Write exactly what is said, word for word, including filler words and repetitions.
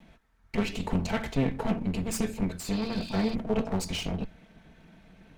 Durch die Kontakte konnten gewisse Funktionen ein- oder ausgeschaltet werden.